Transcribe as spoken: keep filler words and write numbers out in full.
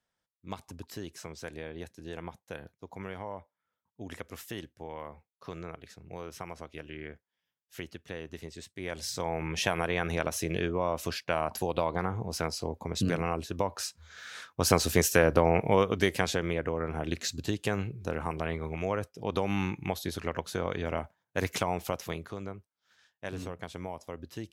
mattebutik som säljer jättedyra mattor, då kommer du ha olika profil på kunderna liksom. Och samma sak gäller ju free to play. Det finns ju spel som tjänar igen hela sin U A första två dagarna och sen så kommer spelarna mm. aldrig tillbaks. Och sen så finns det de, och det kanske är mer då den här lyxbutiken där det handlar en gång om året, och de måste ju såklart också göra reklam för att få in kunden. Eller så har mm. kanske matvarubutik